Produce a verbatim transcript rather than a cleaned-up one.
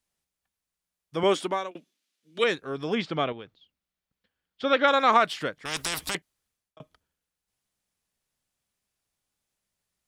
the most amount of win or the least amount of wins. So they got on a hot stretch, right? They've picked up